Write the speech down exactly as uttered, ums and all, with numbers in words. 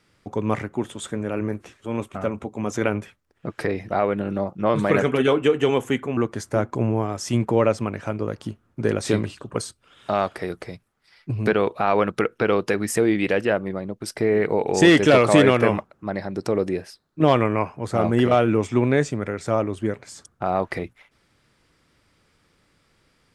con más recursos generalmente. Es un hospital Ah, un poco más grande. ok. Ah, bueno, no, no, Pues, por ejemplo, imagínate. yo, yo, yo me fui con lo que está como a cinco horas manejando de aquí, de la Ciudad de Sí. México, pues. Ah, ok, ok. Ujú. Pero, ah, bueno, pero, pero te fuiste a vivir allá, me imagino pues que, o, o Sí, te claro, sí, tocaba no, irte ma- no. manejando todos los días. No, no, no. O sea, Ah, me ok. iba los lunes y me regresaba los viernes. Ah, ok.